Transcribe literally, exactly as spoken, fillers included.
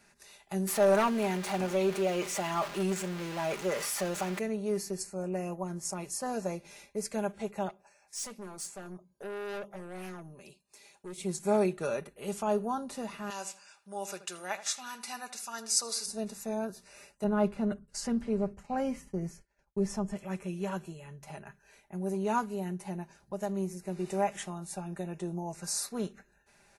And so an omni-antenna radiates out evenly like this. So if I'm going to use this for a layer one site survey, it's going to pick up signals from all around me, which is very good. If I want to have more of a directional antenna to find the sources of interference, then I can simply replace this with something like a Yagi antenna. And with a Yagi antenna, what that means is going to be directional, and so I'm going to do more of a sweep